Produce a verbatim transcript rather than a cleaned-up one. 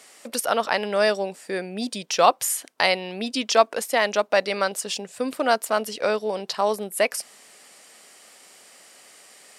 Gibt es auch noch eine Neuerung für M I D I-Jobs. Ein M I D I-Job ist ja ein Job, bei dem man zwischen fünfhundertzwanzig Euro und eintausendsechshundert